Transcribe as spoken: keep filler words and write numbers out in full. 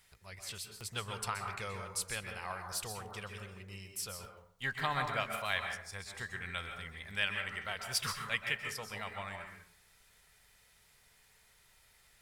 Like, it's just, there's no real time to go and spend an hour in the store and get everything we need, so. Your comment about five has, has triggered another thing to me, and then I'm going to get back to the story. I kicked this whole thing off on it.